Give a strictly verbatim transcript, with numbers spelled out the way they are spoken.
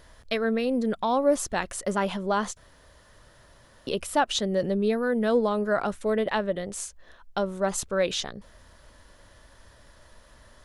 It remained in all respects as I have last, the exception that the mirror no longer afforded evidence of respiration.